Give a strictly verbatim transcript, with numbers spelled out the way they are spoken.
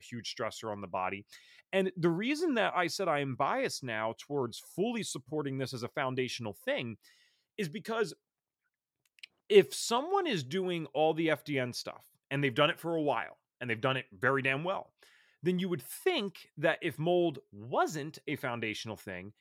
huge stressor on the body. And the reason that I said I am biased now towards fully supporting this as a foundational thing is because if someone is doing all the F D N stuff and they've done it for a while and they've done it very damn well, then you would think that if mold wasn't a foundational thing,